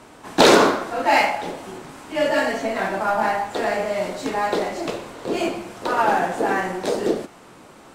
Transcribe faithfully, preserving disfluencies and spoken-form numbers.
对不对？第二段的前两个八拍，再来一遍，去拉一遍，去，一、二、三、四。